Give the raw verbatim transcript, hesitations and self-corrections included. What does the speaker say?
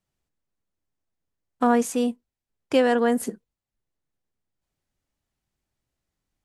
Ay, sí, qué vergüenza.